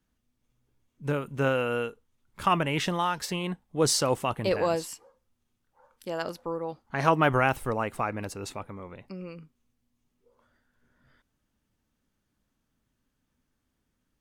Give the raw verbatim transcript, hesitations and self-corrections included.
The the combination lock scene was so fucking It tense. was. Yeah, that was brutal. I held my breath for like five minutes of this fucking movie. Mm-hmm.